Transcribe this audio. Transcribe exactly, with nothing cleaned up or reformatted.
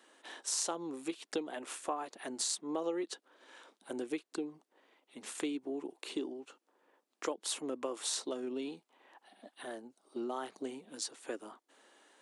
some victim and fight and smother it, and the victim, enfeebled or killed, drops from above slowly and lightly as a feather.